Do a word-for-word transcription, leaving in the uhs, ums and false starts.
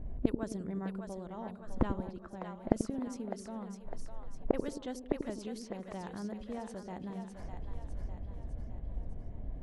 It wasn't remarkable at all, Dolly declared, as soon as he was gone. It was just because you said that on the piazza that night.